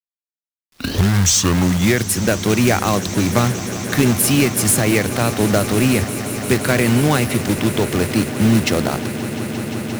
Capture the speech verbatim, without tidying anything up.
Cum să nu ierți datoria altcuiva când ție ți s-a iertat o datorie pe care nu ai fi putut-o plăti niciodată?